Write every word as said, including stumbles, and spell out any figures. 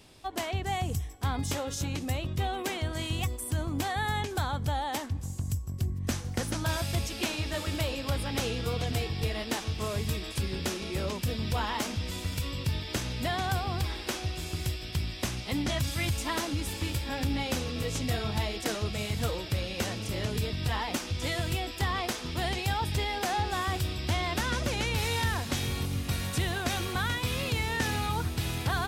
Oh, baby, I'm sure she'd make a really excellent mother. Cause the love that you gave that we made was unable to make it enough for you to be open wide. No. And every time you speak her name, does she know how you told me and hold me until you die, till you die, but you're still alive. And I'm here to remind you of